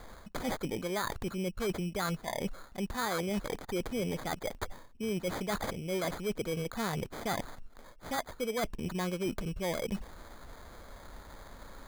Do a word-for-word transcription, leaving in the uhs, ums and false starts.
Tested the last is in the person Dante, and powering efforts to attune the subject, used a seduction no less wicked than the crime itself. Such were the weapons Marguerite employed.